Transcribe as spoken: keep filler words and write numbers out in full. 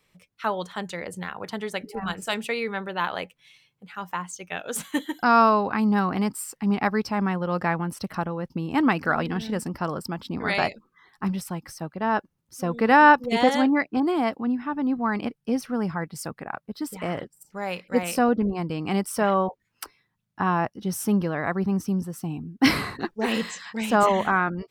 how old Hunter is now, which Hunter's like two yes. months. So I'm sure you remember that, like, and how fast it goes. Oh, I know. And it's, I mean, every time my little guy wants to cuddle with me and my girl, you know, mm-hmm. she doesn't cuddle as much anymore, right. but I'm just like, soak it up, soak it up. Yeah. Because when you're in it, when you have a newborn, it is really hard to soak it up. It just yeah. is. Right, right. It's so demanding and it's so uh, just singular. Everything seems the same. Right, right. So, um,